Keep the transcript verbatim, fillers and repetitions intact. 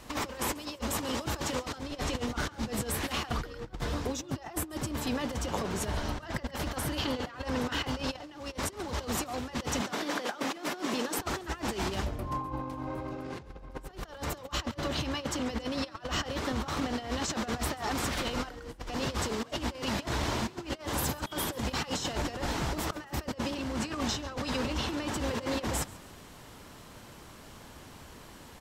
الرسمي باسم الغرفة الوطنية للمخابز لحرق وجود أزمة في مادة الخبز. وأكد في تصريح للإعلام المحلي أنه يتم توزيع مادة الدقيق الأبيض بنسق عادي. سيطرت وحدة الحماية المدنية على حريق ضخم نشب مساء أمس في عمارة سكنية وإدارية بولاية صفاقس بحي شاكر، وفق ما أفاد به المدير الجهوي للحماية المدنية